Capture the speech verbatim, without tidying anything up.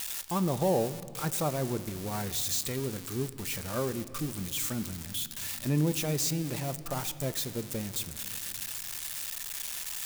On the whole, I thought I would be wise to stay with a group which had already proven its friendliness, and in which I seemed to have prospects of advancement.